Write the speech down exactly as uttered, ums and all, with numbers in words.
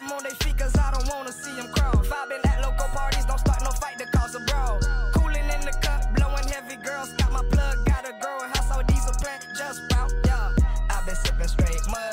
on they feet cause I don't wanna see them crawl. Vibing at local parties, don't start no fight to cause a brawl. Cooling in the cut, blowing heavy, girls got my plug. Got a grow a house, so diesel plant just bout, yeah. I've been sipping straight mud.